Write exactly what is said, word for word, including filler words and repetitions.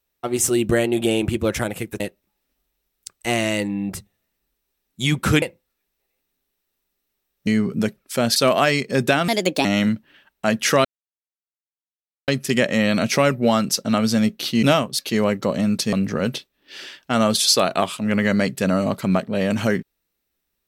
obviously brand new game. People are trying to kick the net, and you couldn't. You the first. So I uh, downloaded the game. I tried to get in. I tried once, and I was in a queue. No, it was queue. I got into one hundred, and I was just like, "Oh, I'm gonna go make dinner, and I'll come back later and hope